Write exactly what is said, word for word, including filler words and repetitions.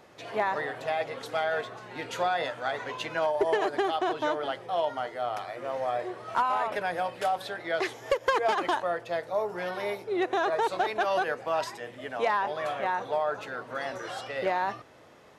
yeah. or your tag expires, you try it, right? But you know, oh, when the cop pulls you over, like, oh my God, I know why. Um, Hi, can I help you, officer? Yes. You have an expired tag. Oh, really? Yeah. Right, so they know they're busted, you know, yeah. only on yeah. a larger, grander scale. Yeah.